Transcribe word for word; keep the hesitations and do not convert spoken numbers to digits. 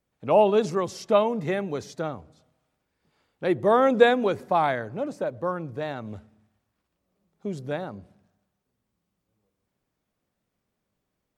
And all Israel stoned him with stones. They burned them with fire. Notice that, burned them. Who's them?